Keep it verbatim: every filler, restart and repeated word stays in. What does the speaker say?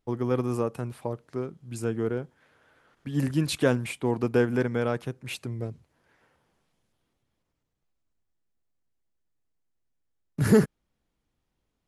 Dalgaları da zaten farklı bize göre. Bir ilginç gelmişti, orada devleri merak etmiştim ben.